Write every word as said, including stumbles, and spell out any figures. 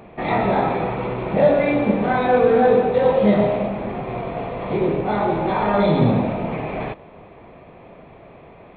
Heavy Tyler Dilkin. He was probably nine.